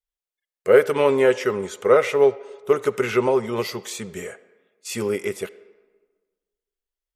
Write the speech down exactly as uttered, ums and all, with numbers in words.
Поэтому он ни о чем не спрашивал, только прижимал юношу к себе. Силой этих